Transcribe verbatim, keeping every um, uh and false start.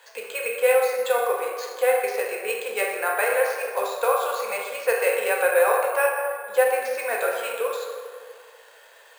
Πρακτική δικαίωση Τζόκοβιτς κέρδισε τη δίκη για την απέλαση, ωστόσο συνεχίζεται η αβεβαιότητα για την συμμετοχή τους